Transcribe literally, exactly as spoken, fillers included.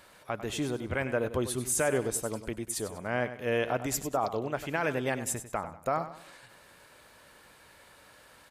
ha deciso di prendere poi sul serio questa competizione, eh, ha disputato una finale negli anni settanta